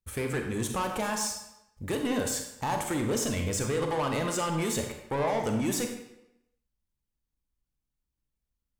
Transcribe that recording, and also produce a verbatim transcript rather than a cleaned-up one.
Favorite news podcasts? Good news! Ad-free listening is available on Amazon Music, or all the music